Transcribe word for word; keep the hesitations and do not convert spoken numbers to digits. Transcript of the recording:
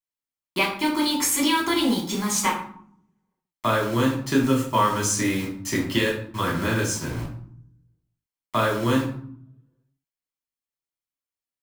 薬局に薬を取りに行きました。I went to the pharmacy to get my medicine. I went